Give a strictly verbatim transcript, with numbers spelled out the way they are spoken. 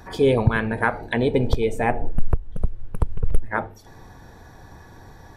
K ของมันนะครับอันนี้เป็น เค แซด นะครับ